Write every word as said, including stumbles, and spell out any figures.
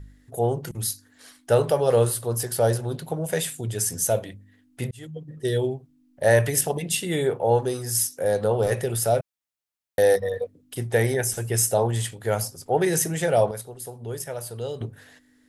encontros, tanto amorosos quanto sexuais, muito como um fast food, assim, sabe? Pediu, obteu, é, principalmente homens é, não héteros, sabe? Que tem essa questão de, tipo, que as- homens assim no geral, mas quando são dois se relacionando.